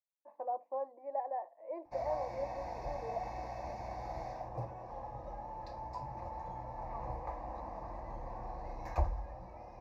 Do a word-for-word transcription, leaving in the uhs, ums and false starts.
في الأطفال دي، لا لا ايه الكآبة دي اللي بتقولوا ده؟